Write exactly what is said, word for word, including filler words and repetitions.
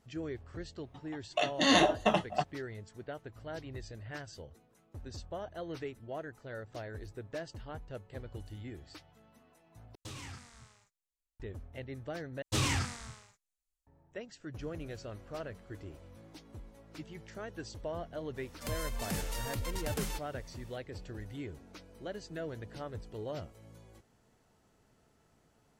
Enjoy a crystal clear spa hot tub experience without the cloudiness and hassle. The Spa Elevate Water Clarifier is the best hot tub chemical to use. And environmental. Thanks for joining us on Product Critique. If you've tried the Spa Elevate Clarifier or have any other products you'd like us to review, let us know in the comments below.